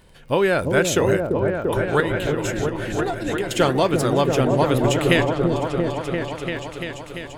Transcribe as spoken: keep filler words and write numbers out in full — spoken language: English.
Oh yeah, that oh, yeah. show had oh, yeah. oh, yeah. great chemistry. Nothing against Jon Lovitz. I love Jon Lovitz, but you can't.